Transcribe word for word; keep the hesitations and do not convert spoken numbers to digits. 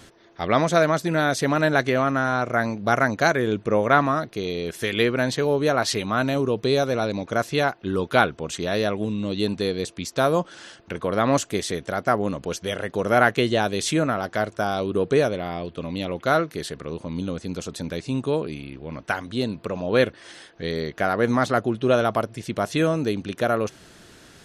Hablamos además de una semana en la que van a arran- va a arrancar el programa que celebra en Segovia la Semana Europea de la Democracia Local. Por si hay algún oyente despistado, recordamos que se trata, bueno, pues de recordar aquella adhesión a la Carta Europea de la Autonomía Local que se produjo en mil novecientos ochenta y cinco y, bueno, también promover eh, cada vez más la cultura de la participación, de implicar a los